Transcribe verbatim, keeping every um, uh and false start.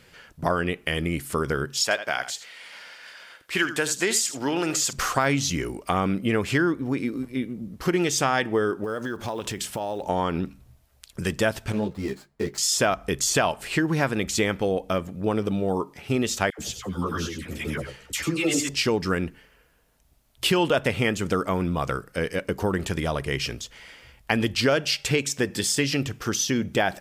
barring any further setbacks. Peter, does this ruling surprise you? Um, you know, here, we, putting aside where wherever your politics fall on the death penalty itself, here we have an example of one of the more heinous types of murders you can think of. Two innocent children killed at the hands of their own mother, uh, according to the allegations. And the judge takes the decision to pursue death